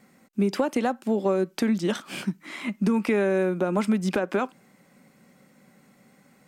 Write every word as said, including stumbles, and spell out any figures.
Mais toi, t'es là pour euh, te le dire. Donc, euh, bah, moi, je me dis pas peur.